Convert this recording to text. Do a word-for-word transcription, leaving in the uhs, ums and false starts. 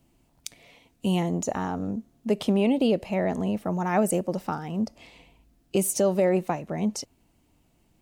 And um, the community, apparently, from what I was able to find, is still very vibrant.